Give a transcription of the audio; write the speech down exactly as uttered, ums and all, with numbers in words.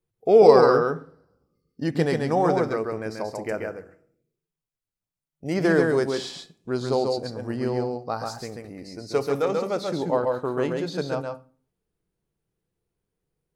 or you can, you can ignore, ignore the brokenness altogether. altogether. Neither of which results in real, lasting peace. And so for those of us who are courageous enough